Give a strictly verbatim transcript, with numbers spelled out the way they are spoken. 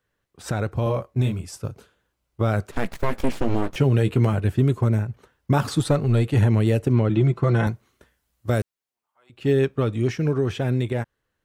سر پا نمیستاد و تک تک شما، چه اونایی که معرفی میکنن، مخصوصا اونایی که حمایت مالی میکنن و اونایی که رادیوشون رو روشن نگه